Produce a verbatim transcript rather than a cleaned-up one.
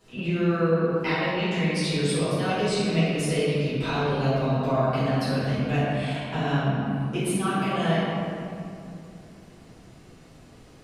you're adding nutrients to your soils. Now, I guess you can make a mistake if you pile it up on the bark and that sort of thing, but um, it's not going to